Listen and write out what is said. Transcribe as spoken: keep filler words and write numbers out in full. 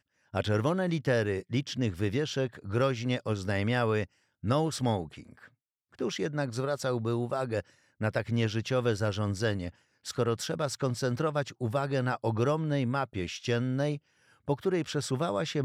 a czerwone litery licznych wywieszek groźnie oznajmiały no smoking. Któż jednak zwracałby uwagę na tak nieżyciowe zarządzenie, skoro trzeba skoncentrować uwagę na ogromnej mapie ściennej, po której przesuwała się